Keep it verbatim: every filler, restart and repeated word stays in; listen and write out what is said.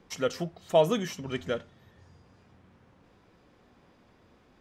güçlüler. Çok fazla güçlü buradakiler.